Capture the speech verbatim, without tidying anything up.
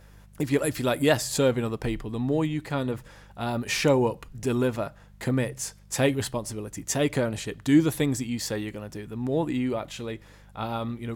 if you if you like, yes, serving other people, the more you kind of um, show up, deliver, commit, take responsibility, take ownership, do the things that you say you're going to do, the more that you actually um, you know